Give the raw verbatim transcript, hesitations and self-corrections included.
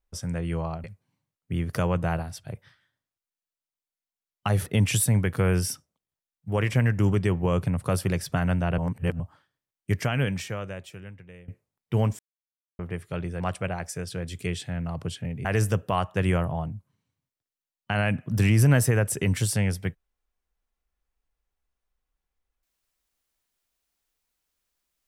person that you are. We've covered that aspect. I find it interesting because what you're trying to do with your work, and of course we'll expand on that a bit more, you're trying to ensure that children today don't have difficulties and much better access to education and opportunity. That is the path that you are on. And I, the reason I say that's interesting is because